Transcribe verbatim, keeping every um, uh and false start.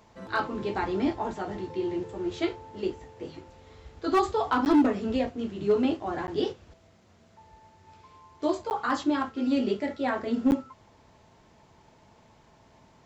आप उनके बारे में और ज्यादा डिटेल इंफॉर्मेशन ले सकते हैं। तो दोस्तों अब हम बढ़ेंगे अपनी वीडियो में और आगे। दोस्तों आज मैं आपके लिए लेकर के आ गई हूँ